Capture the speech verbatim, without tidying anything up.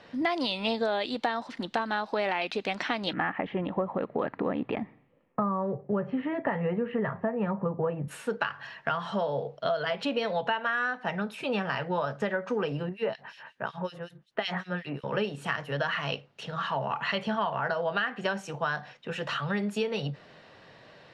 那你那个一般你爸妈会来这边看你吗？还是你会回国多一点？嗯，我其实感觉就是两三年回国一次吧，然后呃来这边，我爸妈反正去年来过，在这儿住了一个月，然后就带他们旅游了一下，觉得还挺好玩，还挺好玩的。我妈比较喜欢就是唐人街那一